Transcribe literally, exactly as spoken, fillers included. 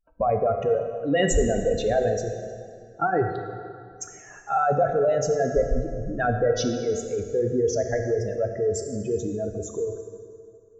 by Doctor Lancer Nagbeci. Hi, Lancer. Hi. Uh, Doctor Lancer Nagbeci is a third-year psychiatry resident at Rutgers, New Jersey Medical School.